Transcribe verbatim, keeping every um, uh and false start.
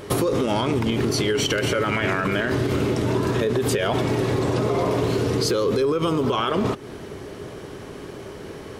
Foot long, you can see her stretched out on my arm there, head to tail. So they live on the bottom.